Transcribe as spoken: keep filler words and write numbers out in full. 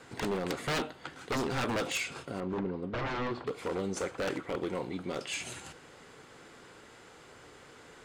depending on the front. Doesn't have much uh, movement on the bellows, but for a lens like that, you probably don't need much